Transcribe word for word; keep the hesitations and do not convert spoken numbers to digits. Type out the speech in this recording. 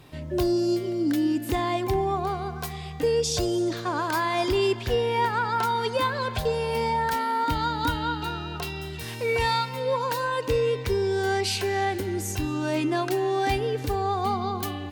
你在我的心海里飘呀飘，让我的歌声随那微风